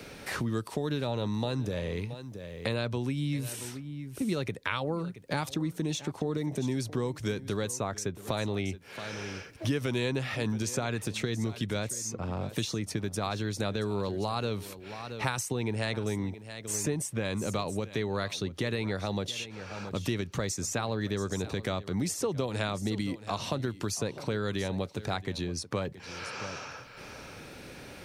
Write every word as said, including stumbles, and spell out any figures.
We recorded on a Monday, and I believe maybe like an hour after we finished recording, the news broke that the Red Sox had finally given in and decided to trade Mookie Betts uh, officially to the Dodgers. Now, there were a lot of hassling and haggling since then about what they were actually getting or how much of David Price's salary they were going to pick up, and we still don't have maybe one hundred percent clarity on what the package is, but